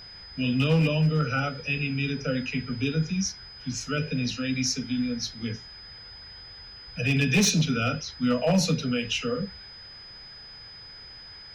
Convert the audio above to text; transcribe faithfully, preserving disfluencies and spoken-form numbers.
will no longer have any military capabilities to threaten Israeli civilians with. And in addition to that, we are also to make sure